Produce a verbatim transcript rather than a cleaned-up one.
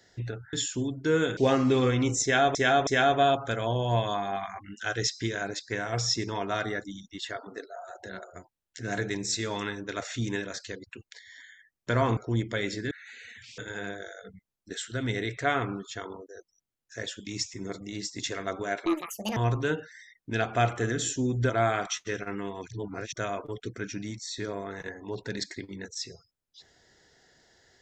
Del sud, quando iniziava, iniziava, iniziava però a, a respi- a respirarsi, no, l'aria di, diciamo, della, della- della redenzione, della fine della schiavitù. Però in alcuni paesi del, eh, del Sud America, diciamo, de- sai, sudisti, nordisti, c'era la guerra al nord, nella parte del sud era- c'erano insomma, c'era molto pregiudizio e molte discriminazioni.